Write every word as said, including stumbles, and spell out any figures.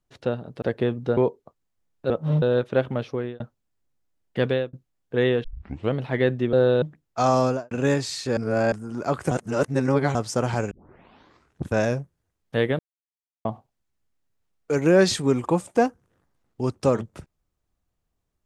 كفتة كبدة بق، آه، فراخ مشوية، كباب، ريش. بعمل الحاجات دي بقى. اه لا الريش أنا اكتر دلوقتي اللي وجعها بصراحة الريش. فاهم. هي جامدة. اه. الريش والكفتة والطرب.